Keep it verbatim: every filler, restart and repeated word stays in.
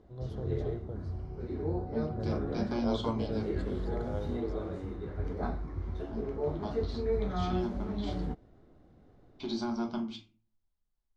Ondan sonra şey yaparız. Daha sonra da şey yaparız. Prizden zaten bir